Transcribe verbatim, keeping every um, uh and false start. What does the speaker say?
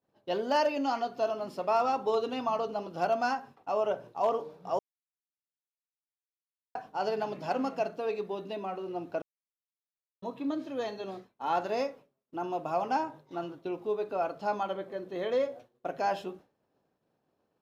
ಎಲ್ಲರಿಗೂ ಅನ್ನೋತ್ತರ ನನ್ನ ಸ್ವಭಾವ ಬೋಧನೆ ಮಾಡೋದು ನಮ್ಮ ಧರ್ಮ. ಅವರು ಅವರು ಆದರೆ ನಮ್ಮ ಧರ್ಮ ಕರ್ತವ್ಯಕ್ಕೆ ಬೋಧನೆ ಮಾಡೋದು ನಮ್ಮ ಕರ್ ಮುಖ್ಯಮಂತ್ರಿ ಎಂದನು. ಆದರೆ ನಮ್ಮ ಭಾವನಾ ನಂದು ತಿಳ್ಕೋಬೇಕು, ಅರ್ಥ ಮಾಡಬೇಕಂತ ಹೇಳಿ ಪ್ರಕಾಶ್